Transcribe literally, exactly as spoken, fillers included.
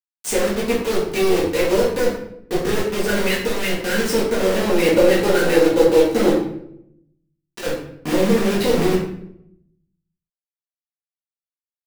Sendo que porque é outro, o posicionamento aumentando e soltando realmente, aumentou na mesa do botão. Normalmente eu vi.